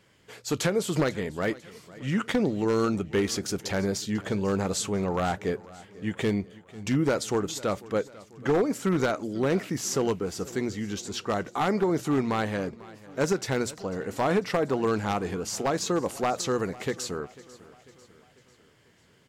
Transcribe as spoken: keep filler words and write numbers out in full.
So tennis was my game, right? You can learn the basics of tennis. You can learn how to swing a racket. You can do that sort of stuff. But going through that lengthy syllabus of things you just described, I'm going through in my head, as a tennis player, if I had tried to learn how to hit a slice serve, a flat serve, and a kick serve,